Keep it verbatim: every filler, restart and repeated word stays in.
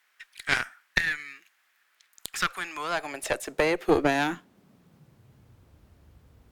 Ja. Øhm, så kunne en måde at argumentere tilbage på være,